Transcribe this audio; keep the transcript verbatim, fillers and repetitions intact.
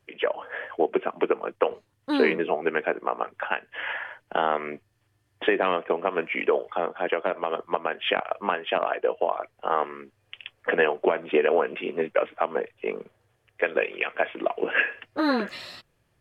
睡觉，我不长不怎么动，所以那从那边开始慢慢看，嗯，所以他们从他们举动看，他就要看慢慢慢慢下慢下来的话，嗯，可能有关节的问题，那就表示他们已经跟人一样开始老了。嗯。